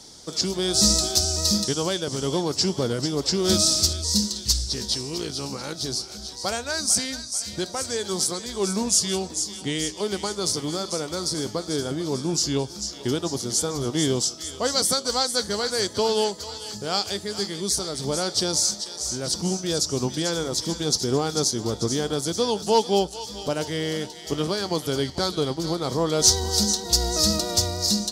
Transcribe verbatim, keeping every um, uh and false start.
Chubes, que no baila pero como chupa el amigo Chubes. Che, Chubes, no manches. Para Nancy, de parte de nuestro amigo Lucio, que hoy le manda a saludar para Nancy de parte del amigo Lucio, que bueno, pues están reunidos. Hoy hay bastante banda que baila de todo, ¿ya? Hay gente que gusta las guarachas, las cumbias colombianas, las cumbias peruanas, ecuatorianas, de todo un poco, para que pues, nos vayamos deleitando en las muy buenas rolas.